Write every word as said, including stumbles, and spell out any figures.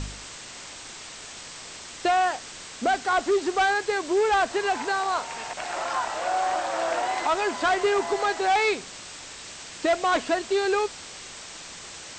ते मैं काफी जमाने ते अबूर हासिल रखना वा अगर साडी हुकूमत रही ते माशरती उलूम